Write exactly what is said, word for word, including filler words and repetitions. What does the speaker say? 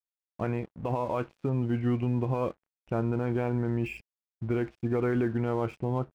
Hani daha açsın, vücudun daha kendine gelmemiş, direkt sigarayla güne başlamak